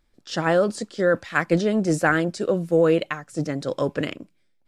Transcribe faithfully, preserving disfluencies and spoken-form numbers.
child secure packaging designed to avoid accidental opening.